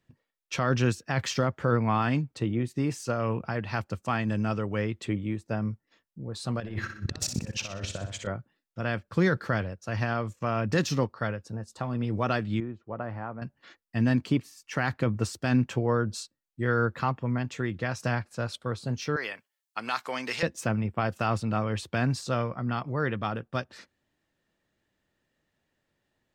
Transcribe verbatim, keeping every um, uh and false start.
charges extra per line to use these. So I'd have to find another way to use them with somebody who doesn't get charged extra. But I have clear credits. I have uh, digital credits, and it's telling me what I've used, what I haven't, and then keeps track of the spend towards your complimentary guest access for Centurion. I'm not going to hit seventy-five thousand dollars spend, so I'm not worried about it. But